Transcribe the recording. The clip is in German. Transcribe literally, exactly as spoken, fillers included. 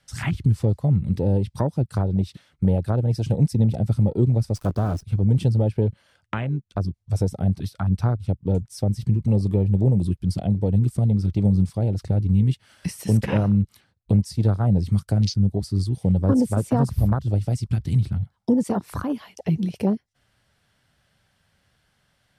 Das reicht mir vollkommen und äh, ich brauche halt gerade nicht mehr. Gerade wenn ich so schnell umziehe, nehme ich einfach immer irgendwas, was gerade da ist. Ich habe in München zum Beispiel ein, also was heißt ein, einen Tag, ich habe äh, zwanzig Minuten oder so, glaube ich, eine Wohnung gesucht. Ich bin zu einem Gebäude hingefahren, die haben gesagt, die Wohnungen sind frei, alles klar, die nehme ich. Ist das und, geil? Ähm, und ziehe da rein. Also ich mache gar nicht so eine große Suchrunde, weil es war ja so formatisch, weil ich weiß, ich bleibe da eh nicht lange. Und es ist ja auch Freiheit eigentlich, gell?